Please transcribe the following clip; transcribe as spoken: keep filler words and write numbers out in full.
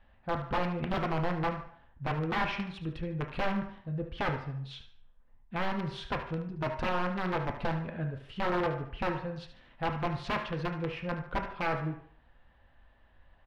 are bringing even on England the relations between the king and the Puritans. And in Scotland, the tyranny of the king and the fury of the Puritans had been such as Englishmen could hardly